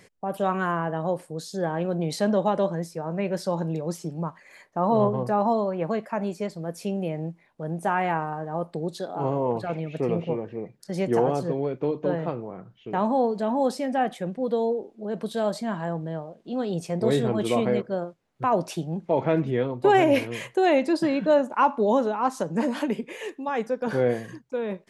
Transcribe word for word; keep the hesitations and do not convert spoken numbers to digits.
化妆啊，然后服饰啊，因为女生的话都很喜欢，那个时候很流行嘛。然后，哦然后也会看一些什么青年文摘啊，然后读者啊，不哦，知道你有没有是的，听过是的，是的，这些有啊，都杂志？会都都对，看过呀，是的，然后，然后现在全部都，我也不知道现在还有没有，因为以前都我也是会去想知道还有那个报亭。报刊亭，报刊对 亭，对，就是一个阿伯或者阿婶在那里卖这个。对，对，